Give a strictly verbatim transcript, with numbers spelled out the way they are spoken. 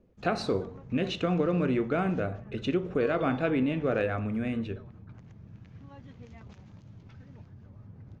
Taso n'ekitongore omuri Uganda ekirikuhwera abantu abaine endwara ya munywenje.